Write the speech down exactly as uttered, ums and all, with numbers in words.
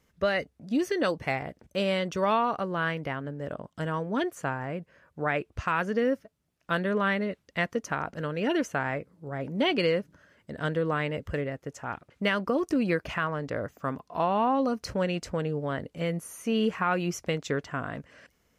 But use a notepad and draw a line down the middle. And on one side, write positive, underline it at the top. And on the other side, write negative and underline it, put it at the top. Now go through your calendar from all of twenty twenty-one and see how you spent your time.